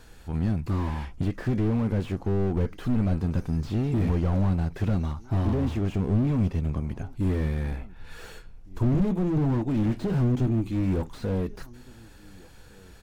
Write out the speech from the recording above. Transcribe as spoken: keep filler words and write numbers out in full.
보면 어. 이제 그 내용을 가지고 웹툰을 만든다든지 예. 뭐 영화나 드라마 어. 이런 식으로 좀 응용이 되는 겁니다. 예. 독립운동하고 일제강점기 역사의 특